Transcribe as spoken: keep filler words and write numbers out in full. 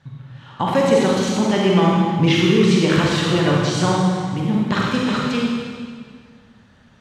En fait, c'est sorti spontanément, mais je voulais aussi les rassurer en leur disant « Mais non, partez, partez !»